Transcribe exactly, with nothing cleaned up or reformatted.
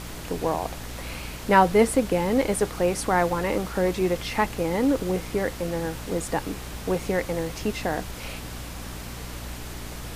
the world. Now this again is a place where I want to encourage you to check in with your inner wisdom, with your inner teacher.